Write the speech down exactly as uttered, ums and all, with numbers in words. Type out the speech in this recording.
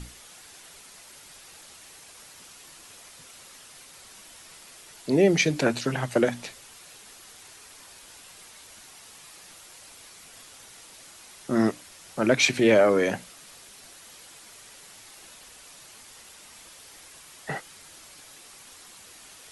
ليه مش انت هتروح الحفلات؟ مم. مالكش فيها قوي يعني.